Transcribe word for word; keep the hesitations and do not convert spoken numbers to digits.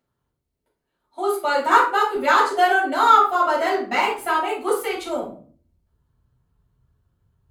હું સ્પર્ધાત્મક વ્યાજ દરો ન આપવા બદલ બેંક સામે ગુસ્સે છું.